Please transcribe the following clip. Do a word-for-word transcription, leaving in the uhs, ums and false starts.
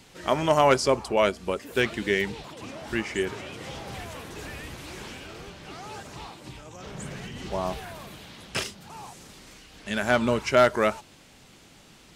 I don't know how I subbed twice, but thank you, game. Appreciate it. Wow. And I have no chakra.